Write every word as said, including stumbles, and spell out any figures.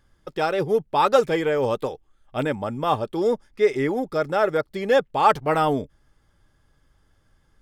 ત્યારે હું પાગલ થઈ રહ્યો હતો અને મનમાં હતું કે એવું કરનાર વ્યક્તિને પાઠ ભણાવું.